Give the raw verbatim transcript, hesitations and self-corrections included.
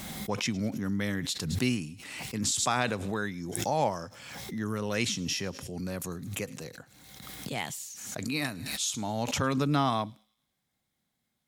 what you want your marriage to be, in spite of where you are, your relationship will never get there. Yes. Again, small turn of the knob,